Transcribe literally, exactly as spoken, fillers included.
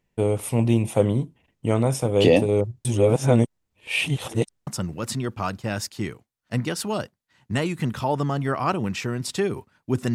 euh, fonder une famille. Il y en a, ça va être... Ok. euh, je vais passer un chiffre. On what's in your podcast queue. And guess what? Now you can call them on your auto insurance too with the